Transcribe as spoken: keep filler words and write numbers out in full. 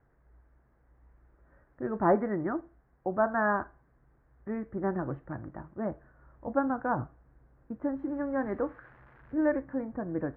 그리고 바이든은요, 오바마를 비난하고 싶어 합니다. 왜? 오바마가 이천십육 년에도 힐러리 클린턴 밀어준